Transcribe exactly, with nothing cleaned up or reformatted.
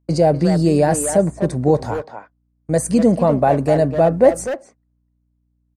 ጃብዬ ያሰብኩት ቦታ መስጊድ እንኳን ባልገነባበት